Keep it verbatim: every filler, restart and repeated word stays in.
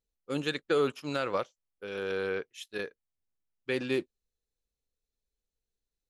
Öncelikle ölçümler var. Ee, işte belli